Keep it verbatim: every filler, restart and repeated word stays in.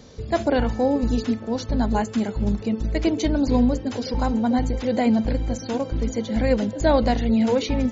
та перераховував їхні кошти на власні рахунки. Таким чином, зловмисник ошукав дванадцять людей на триста сорок тисяч гривень. За одержані гроші він